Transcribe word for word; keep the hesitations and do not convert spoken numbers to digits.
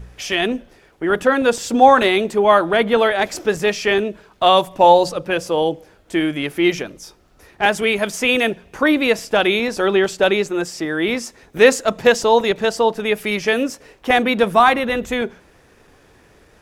We return this morning to our regular exposition of Paul's epistle to the Ephesians. As we have seen in previous studies, earlier studies in this series, this epistle, the epistle to the Ephesians, can be divided into